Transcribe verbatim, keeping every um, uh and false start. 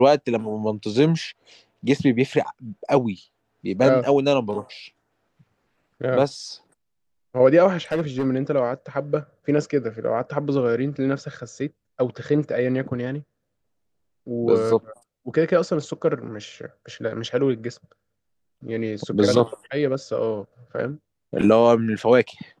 الوقت لما ما بنتظمش جسمي بيفرق قوي، بيبان اه قوي ان انا ما بروحش. اه بس هو دي اوحش حاجه في الجيم، ان انت لو قعدت حبه، في ناس كده، في لو قعدت حبه صغيرين تلاقي نفسك خسيت او تخنت ايا يكن يعني. و... بالظبط وكده كده اصلا السكر مش مش لا مش حلو للجسم، يعني السكريات بالظبط الطبيعيه بس اه فاهم. اللي هو من الفواكه